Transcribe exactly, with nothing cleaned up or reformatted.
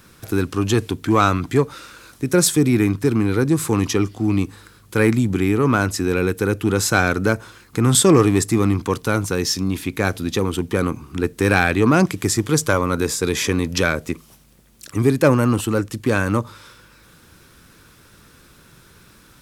del progetto più ampio di trasferire in termini radiofonici alcuni tra i libri e i romanzi della letteratura sarda che non solo rivestivano importanza e significato, diciamo, sul piano letterario, ma anche che si prestavano ad essere sceneggiati. In verità un anno sull'altipiano